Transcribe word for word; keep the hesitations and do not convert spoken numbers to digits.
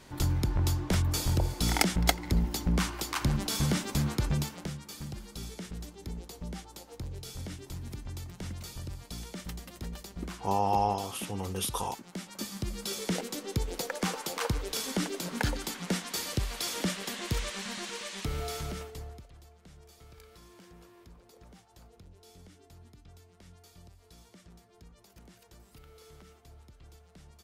ああ、そうなんですか。